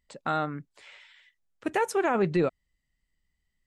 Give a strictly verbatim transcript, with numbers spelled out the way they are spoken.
Um, but that's what I would do.